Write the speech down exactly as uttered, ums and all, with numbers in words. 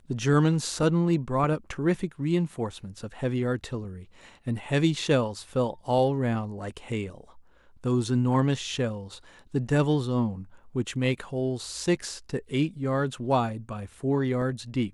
The Germans suddenly brought up terrific reinforcements of heavy artillery, and heavy shells fell all round like hail. Those enormous shells, the Devil's Own, which make holes six to eight yards wide by four yards deep,